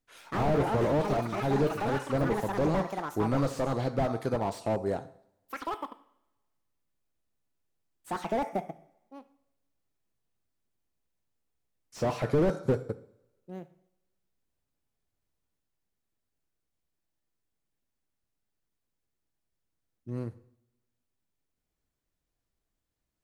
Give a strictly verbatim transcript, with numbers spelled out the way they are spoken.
عارف ولا قاطع ان الحاجه دي من الحاجات اللي انا بفضلها، وان انا الصراحه بحب اعمل كده مع اصحابي يعني. صح كده؟ صح كده؟ صح كده؟ امم